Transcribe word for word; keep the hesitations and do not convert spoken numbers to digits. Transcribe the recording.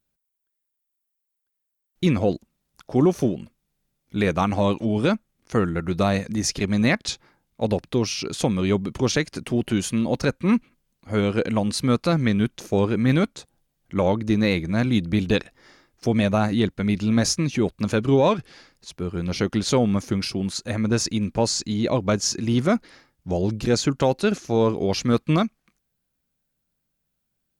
Innhold. Kolofon. Lederen har ordet. Føler du deg diskriminert? Adoptors sommerjobbprosjekt to tusen og tretten. Hør landsmøte minutt for minutt. Lag dine egne lydbilder. Få med deg hjelpemiddelmessen tjueåttende februar. Spørreundersøkelse om funksjonshemmedes innpass i arbeidslivet. Valgresultater for årsmøtene.